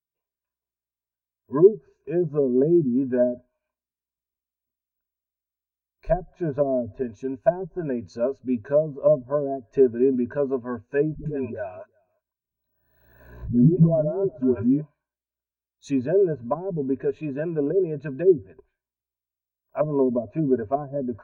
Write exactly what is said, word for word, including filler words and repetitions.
Ruth is a lady that captures our attention, fascinates us because of her activity and because of her faith in God. And to be quite honest with you, she's in this Bible because she's in the lineage of David. I don't know about you, but if I had to